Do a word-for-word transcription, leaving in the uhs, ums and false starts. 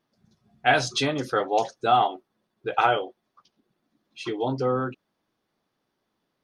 As Jennifer walked down the aisle, she wondered